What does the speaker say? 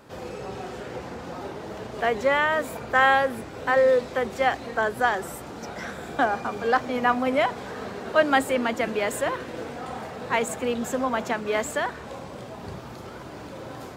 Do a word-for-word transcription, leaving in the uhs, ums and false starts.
Tajaz, Taz, Al-Tajaz, Tazaz. Alhamdulillah, ni namanya pun masih macam biasa. Aiskrim semua macam biasa.